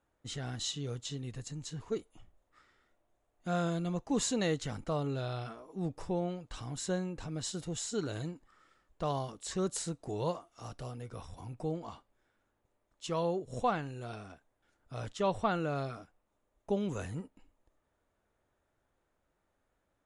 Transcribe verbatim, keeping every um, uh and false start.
一下《西游记》里的真智慧。呃，那么故事呢，讲到了悟空、唐僧他们师徒四人到车迟国啊，到那个皇宫啊，交换了呃交换了公文。